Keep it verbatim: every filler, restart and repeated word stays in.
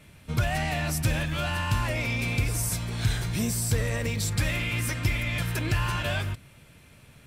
Best advice, he said each day's a gift and not a